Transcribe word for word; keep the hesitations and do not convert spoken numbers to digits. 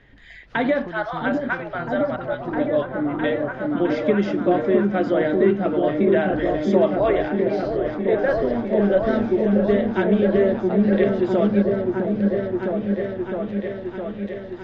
اگر تنها از همین منظر متوجه نگاه به مشکل شکاف فزاینده طبقاتی در سالهای اخیر، علت اون عمدتاً رکود عمیق اقتصادی